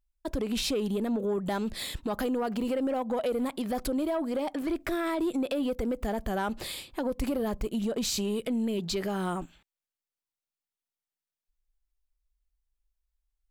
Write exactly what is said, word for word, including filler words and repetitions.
turigiceirie na mugunda mwaka-ini wa ngiri igĩrĩ mĩrongo ĩrĩ na ithatũ nĩ raugire thirikari nĩ ĩigĩte mĩtaratara ya gutigĩrĩra atĩ irio ici nĩ njega.